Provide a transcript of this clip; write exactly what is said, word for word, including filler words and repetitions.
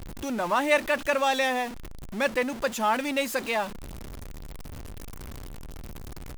ਤੂੰ ਨਵਾਂ hair cut ਕਰਵਾ ਲਿਆ ਹੈ! ਮੈਂ ਤੈਨੂੰ ਪਛਾਣ ਵੀ ਨਹੀਂ ਸਕਿਆ!